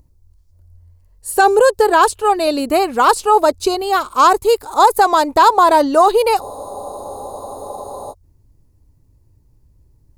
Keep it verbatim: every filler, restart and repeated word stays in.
સમૃદ્ધ રાષ્ટ્રોને લીધે રાષ્ટ્રો વચ્ચેની આ આર્થિક અસમાનતા મારા લોહીને